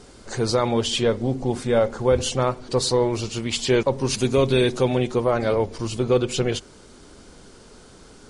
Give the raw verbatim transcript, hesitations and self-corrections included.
Zamość, jak Łuków, jak Łęczna, to są rzeczywiście oprócz wygody komunikowania, oprócz wygody przemieszczania,